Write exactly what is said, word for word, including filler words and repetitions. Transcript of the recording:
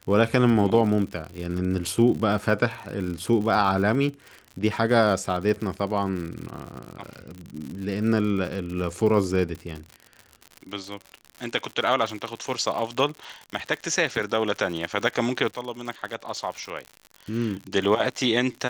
ولكن الموضوع ممتع، يعني ان السوق بقى فاتح، السوق بقى عالمي. دي حاجة ساعدتنا طبعا، آه، لان ال- الفرص زادت يعني. بالظبط. انت كنت الاول عشان تاخد فرصة افضل محتاج تسافر دولة تانية، فده كان ممكن يطلب منك حاجات اصعب شوية. امم دلوقتي انت